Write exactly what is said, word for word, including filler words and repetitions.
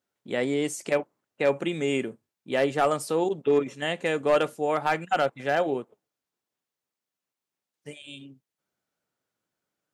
E aí esse que é o, que é o primeiro. E aí já lançou o dois, né? Que é o God of War Ragnarok, que já é o outro. Sim.